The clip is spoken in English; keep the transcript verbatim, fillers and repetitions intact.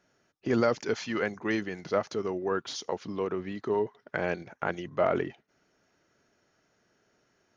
He left a few engravings after the works of Lodovico and Annibale.